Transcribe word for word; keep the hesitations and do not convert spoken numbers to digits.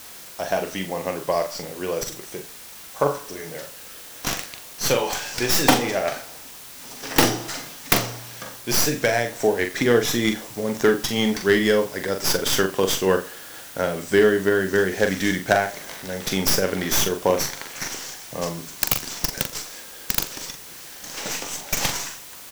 I had a V one hundred box and I realized it would fit perfectly in there. So this is the uh, this is a bag for a P R C one thirteen radio. I got this at a surplus store. Uh, very, very, very heavy duty pack, nineteen seventies surplus. Um,